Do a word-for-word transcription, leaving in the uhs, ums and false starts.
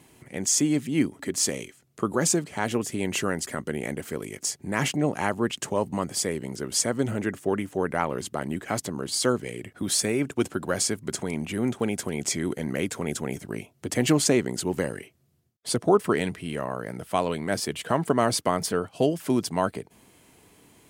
and see if you could save. Progressive Casualty Insurance Company and Affiliates. National average twelve-month savings of seven hundred forty-four dollars by new customers surveyed who saved with Progressive between June twenty twenty-two and May twenty twenty-three. Potential savings will vary. Support for N P R and the following message come from our sponsor, Whole Foods Market.